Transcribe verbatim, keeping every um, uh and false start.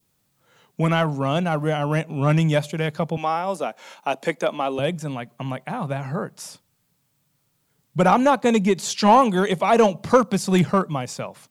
When I run, I, re- I ran running yesterday a couple miles. I, I picked up my legs and like I'm like, ow, that hurts. But I'm not going to get stronger if I don't purposely hurt myself.